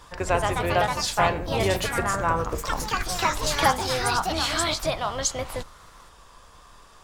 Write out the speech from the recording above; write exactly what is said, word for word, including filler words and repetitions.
gesagt, sie will, dass Fran ihren Spitznamen bekommt. Ich kann es überhaupt nicht vorstellen ohne Schnitzel.